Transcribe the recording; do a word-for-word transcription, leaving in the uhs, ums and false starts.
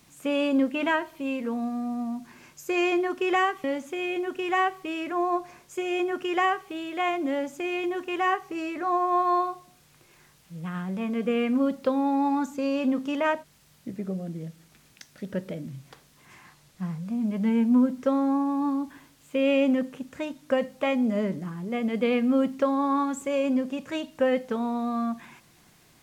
C'est nous qui la filons, c'est nous qui la c'est nous qui la filons, c'est nous qui la filaine, c'est nous qui la filons. La laine des moutons, c'est nous qui la... Je ne sais plus comment dire. Tricotaine. La laine des moutons, c'est nous qui tricotène. La laine des moutons, c'est nous qui tricotons.